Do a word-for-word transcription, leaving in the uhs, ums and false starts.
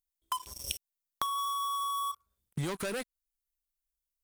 You're correct.